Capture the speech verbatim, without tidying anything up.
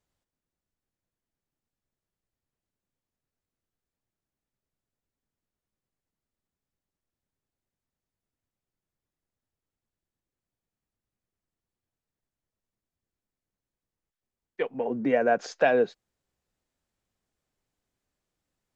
Yeah, well, yeah, that's that is